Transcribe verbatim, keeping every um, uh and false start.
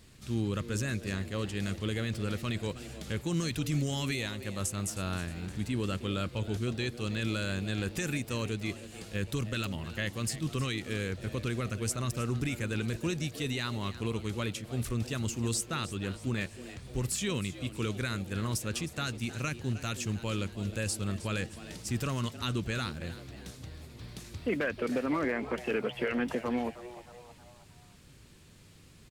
Tu rappresenti anche oggi in collegamento telefonico eh, con noi, tu ti muovi anche abbastanza intuitivo da quel poco che ho detto nel, nel territorio di eh, Tor Bella Monaca. Ecco, anzitutto noi eh, per quanto riguarda questa nostra rubrica del mercoledì chiediamo a coloro con i quali ci confrontiamo sullo stato di alcune porzioni piccole o grandi della nostra città di raccontarci un po' il contesto nel quale si trovano ad operare. Sì, beh, Tor Bella Monaca è un quartiere particolarmente famoso.